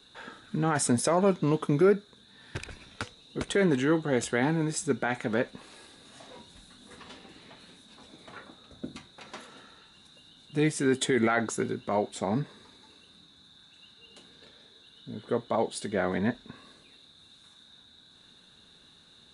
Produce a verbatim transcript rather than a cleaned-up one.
Nice and solid and looking good. We've turned the drill press round and this is the back of it. These are the two lugs that it bolts on. We've got bolts to go in it.